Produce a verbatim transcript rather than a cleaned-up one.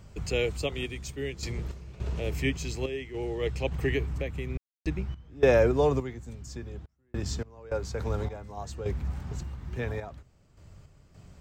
But uh, something you'd experience in uh, Futures League or uh, club cricket back in Sydney? Yeah, a lot of the wickets in Sydney are pretty similar. We had a second eleven game last week. It was panning out